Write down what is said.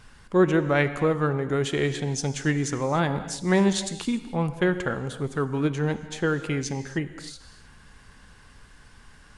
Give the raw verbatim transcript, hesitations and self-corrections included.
Borgia, by clever negotiations and treaties of alliance, managed to keep on fair terms with her belligerent Cherokees and Creeks.